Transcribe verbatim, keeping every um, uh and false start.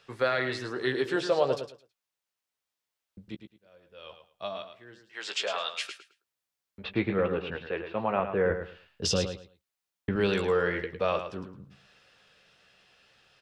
who values the. If you're someone that's value though, uh, here's here's a challenge. I'm speaking to our listeners today. If someone out there is like really worried about the